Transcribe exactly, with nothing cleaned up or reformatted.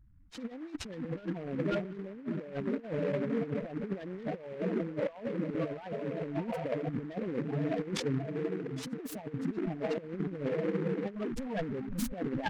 She then returned to her home and remained there for until twenty-one years old and involved in her life and research in the Netherlands administration. She decided to become a trained nurse and went to London to study that.